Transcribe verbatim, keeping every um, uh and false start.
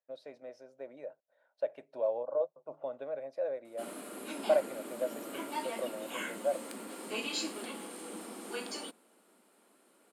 unos seis meses de vida. O sea, que tu ahorro, tu fondo de emergencia debería, para que no tengas este tipo de problemas en el